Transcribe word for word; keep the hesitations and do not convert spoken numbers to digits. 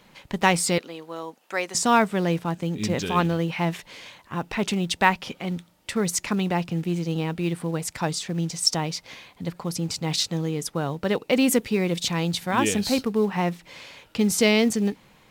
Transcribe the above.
But they certainly will breathe a sigh of relief, I think, Indeed. to finally have uh, patronage back and tourists coming back and visiting our beautiful West Coast from interstate and, of course, internationally as well. But it, it is a period of change for us, yes. and people will have concerns, and